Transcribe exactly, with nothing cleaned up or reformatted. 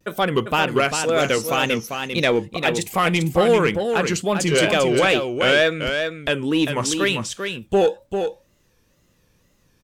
I don't find him a bad wrestler. I don't find him, find him you know, you know, I just find him boring. boring. I just want him to go away um, um, and leave and my, leave screen. my screen. But, but